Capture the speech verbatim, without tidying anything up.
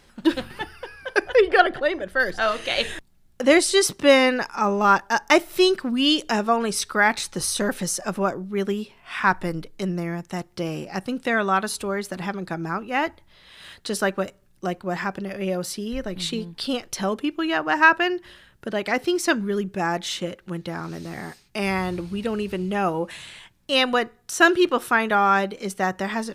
You gotta claim it first. Oh, okay. There's just been a lot. I think we have only scratched the surface of what really happened in there that day. I think there are a lot of stories that haven't come out yet, just like what like what happened at A O C. Like, mm-hmm. she can't tell people yet what happened, but like I think some really bad shit went down in there, and we don't even know. And what some people find odd is that there hasn't